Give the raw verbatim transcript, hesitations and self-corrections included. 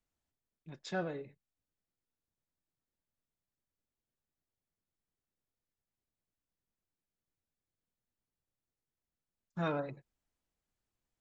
अच्छा भाई। हाँ भाई।